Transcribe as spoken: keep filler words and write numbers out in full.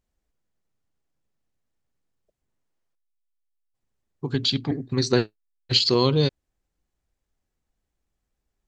Porque, tipo, o começo da história